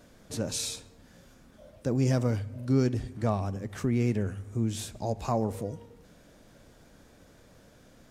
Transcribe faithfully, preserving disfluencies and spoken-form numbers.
us that we have a good God, a creator who's all-powerful.